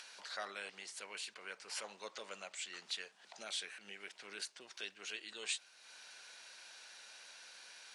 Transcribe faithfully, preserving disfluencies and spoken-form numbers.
Hale miejscowości powiatu są gotowe na przyjęcie naszych miłych turystów w tej dużej ilości.